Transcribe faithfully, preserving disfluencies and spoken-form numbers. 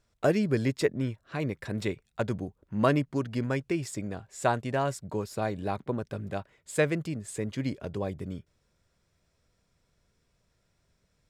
ꯑꯔꯤꯕ ꯂꯤꯆꯠꯅꯤ ꯍꯥꯏꯅ ꯈꯟꯖꯩ ꯑꯗꯨꯕꯨ ꯃꯅꯤꯄꯨꯔꯒꯤ ꯃꯩꯇꯩꯁꯤꯡꯅ ꯁꯥꯟꯇꯤꯗꯥꯁ ꯒꯣꯁꯥꯏ ꯂꯥꯛꯄ ꯃꯇꯝꯗ ꯁꯚꯦꯟꯇꯤꯟ ꯁꯦꯟꯆꯨꯔꯤ ꯑꯗꯨꯋꯥꯏꯗꯅꯤ꯫